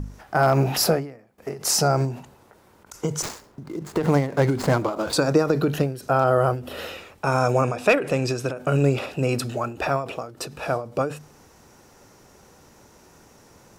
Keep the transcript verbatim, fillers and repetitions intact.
Um, so yeah, it's um, it's it's definitely a good soundbar though. So the other good things are um, uh, one of my favourite things is that it only needs one power plug to power both